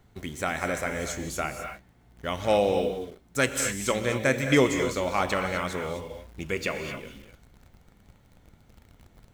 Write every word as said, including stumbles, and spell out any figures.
比赛，他在三 A 初赛，然后在局中间，在第六局的时候，他的教练跟他说：“你被交易了。”